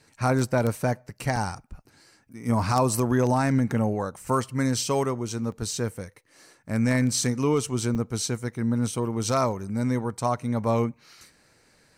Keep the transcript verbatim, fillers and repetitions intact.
How does that affect the cap? You know, how's the realignment going to work? First, Minnesota was in the Pacific, and then Saint Louis was in the Pacific, and Minnesota was out. And then they were talking about